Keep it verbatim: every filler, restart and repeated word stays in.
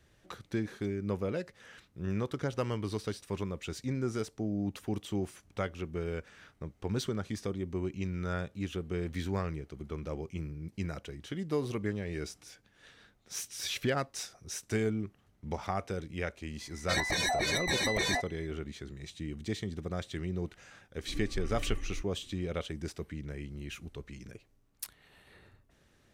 tych nowelek, no to każda ma zostać stworzona przez inny zespół twórców, tak żeby no, pomysły na historię były inne i żeby wizualnie to wyglądało in, inaczej. Czyli do zrobienia jest świat, styl, bohater i jakiś zarys historii, albo cała historia, jeżeli się zmieści w dziesięć do dwunastu minut w świecie zawsze w przyszłości raczej dystopijnej niż utopijnej.